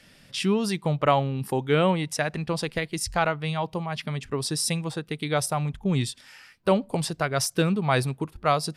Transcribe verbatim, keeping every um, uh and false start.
Choose e comprar um fogão e etcétera. Então, você quer que esse cara venha automaticamente para você sem você ter que gastar muito com isso. Então, como você está gastando mais no curto prazo,